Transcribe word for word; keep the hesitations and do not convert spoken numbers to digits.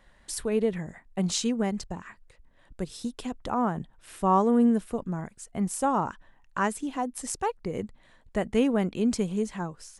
persuaded her, and she went back. But he kept on following the footmarks and saw, as he had suspected, that they went into his house.